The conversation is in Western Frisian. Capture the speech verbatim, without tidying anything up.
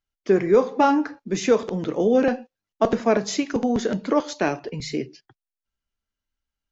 De rjochtbank besjocht ûnder oare oft der foar it sikehûs in trochstart yn sit.